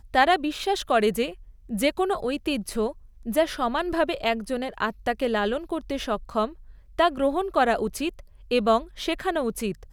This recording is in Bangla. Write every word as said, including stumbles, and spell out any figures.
তারা বিশ্বাস করে যে, যেকোনো ঐতিহ্য, যা সমানভাবে একজনের আত্মাকে লালন করতে সক্ষম, তা গ্রহণ করা উচিত এবং শেখানো উচিত।